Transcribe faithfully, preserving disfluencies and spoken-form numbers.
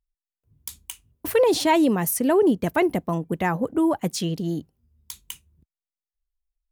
kofunan shayi masu launi daban-daban guda huɗu a jere.